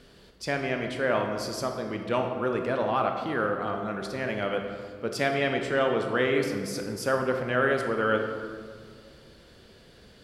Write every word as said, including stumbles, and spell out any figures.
Tamiami Trail, and this is something we don't really get a lot up here, um, an understanding of it, but Tamiami Trail was raised in, in several different areas where there are